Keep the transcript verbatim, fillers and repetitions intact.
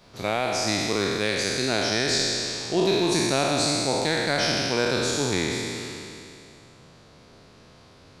trazem, por Edexia aqui na agência, ou depositados em qualquer caixa de coleta dos Correios.